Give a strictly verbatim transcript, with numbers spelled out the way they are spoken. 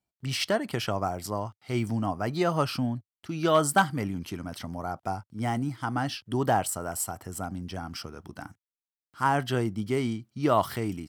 بیشتر کشاورزا، حیوونا و گیاهاشون تو یازده میلیون کیلومتر مربع، یعنی همش دو درصد از سطح زمین جمع شده بودن. هر جای دیگه‌ای یا خیلی